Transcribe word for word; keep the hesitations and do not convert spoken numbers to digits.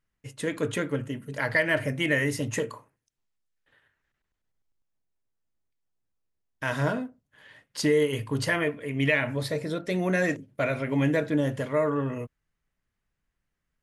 Es chueco, chueco el tipo. Acá en Argentina le dicen chueco. Ajá. Che, escúchame, eh, mirá, vos sabés que yo tengo una de- para recomendarte una de terror